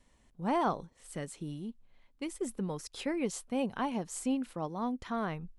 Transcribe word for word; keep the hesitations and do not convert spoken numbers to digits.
"Well," says he, "this is the most curious thing I have seen for a long time.